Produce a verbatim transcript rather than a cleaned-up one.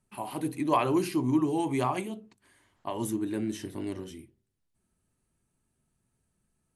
راح حاطط ايده على وشه وبيقول وهو بيعيط: اعوذ بالله من الشيطان الرجيم.